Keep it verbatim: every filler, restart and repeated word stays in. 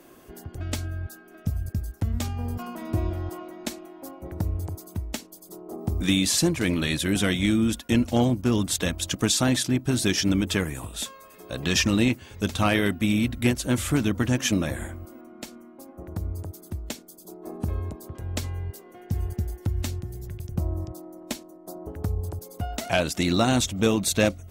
These centering lasers are used in all build steps to precisely position the materials. Additionally, the tire bead gets a further protection layer. As the last build step,